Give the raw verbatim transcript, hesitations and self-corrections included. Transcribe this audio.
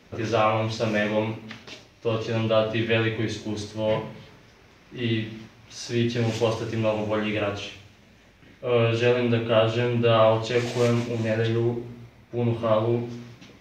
Partizanom sa Megom, to će nam dati veliko iskustvo i svi ćemo postati mnogo bolji igrači. Želim da kažem da očekujem u nedelju punu halu